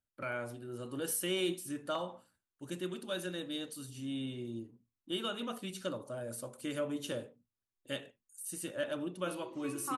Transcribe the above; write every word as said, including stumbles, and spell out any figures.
para as meninas adolescentes e tal, porque tem muito mais elementos de. E aí não é nem uma crítica, não, tá? É só porque realmente é. É, se- se- é é muito mais uma coisa assim.